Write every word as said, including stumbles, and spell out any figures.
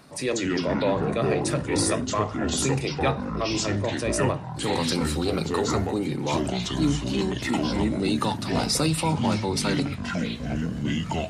自由粵語廣播，而家係七月十八號星期一，下面係國際新聞。中國政府一名高級官員話，要要脫離美國同埋西方外部勢力。